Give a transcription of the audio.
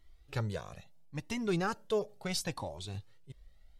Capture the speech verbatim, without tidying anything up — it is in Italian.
cambiare, mettendo in atto queste cose.